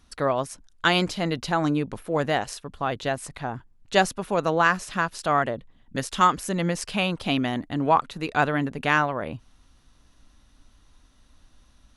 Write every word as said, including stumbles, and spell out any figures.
girls. I intended telling you before this," replied Jessica. Just before the last half started, Miss Thompson and Miss Kane came in and walked to the other end of the gallery.